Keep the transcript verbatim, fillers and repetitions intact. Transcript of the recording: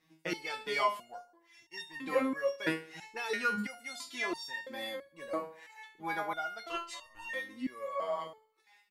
and you got a day off from work. It's been doing the real thing. Now, your your, your skill set, man, you know, when, when I look at you, man, you, uh,